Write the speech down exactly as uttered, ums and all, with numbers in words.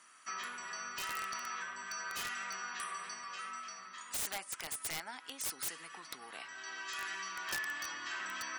Svetska scena i susedne kulture.